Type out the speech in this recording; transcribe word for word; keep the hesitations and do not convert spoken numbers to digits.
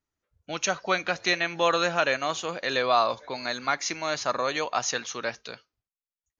Muchas cuencas tienen bordes arenosos elevados, con el máximo desarrollo hacia el sureste.